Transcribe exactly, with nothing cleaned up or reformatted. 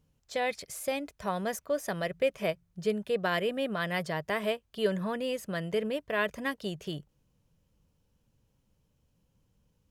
Church Saint Thomas को समर्पित है, जिनके बारे में माना जाता है कि उन्होंने इस मंदिर में प्रार्थना की थी।